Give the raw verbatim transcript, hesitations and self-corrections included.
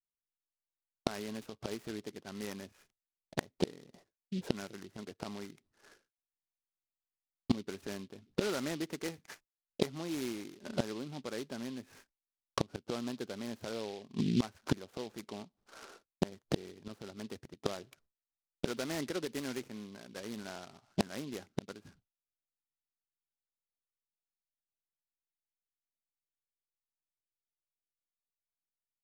ahí en esos países, viste que también es, este, es una religión que está muy, muy presente. Pero también, viste que es, es muy, el budismo por ahí también es, conceptualmente también es algo más filosófico, este, no solamente espiritual. Pero también creo que tiene origen de ahí en la, en la India, me parece.